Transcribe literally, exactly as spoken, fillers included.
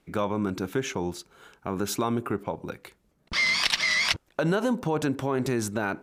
government officials of the Islamic Republic. Another important point is that